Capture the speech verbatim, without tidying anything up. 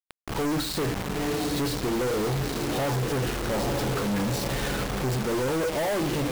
who sit just below positive positive comments is below, or you can